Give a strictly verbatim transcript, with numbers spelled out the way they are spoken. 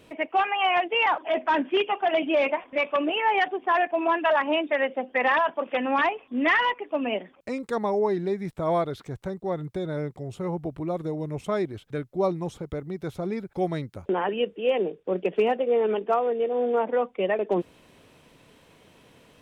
Se comen en el día el pancito que le llega. De comida ya tú sabes cómo anda la gente desesperada porque no hay nada que comer. En Camagüey, Lady Tavares, que está en cuarentena en el Consejo Popular de Buenos Aires, del cual no se permite salir, comenta. Nadie tiene, porque fíjate que en el mercado vendieron un arroz que era de